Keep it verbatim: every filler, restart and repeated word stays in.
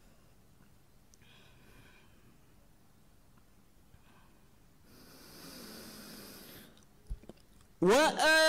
Wa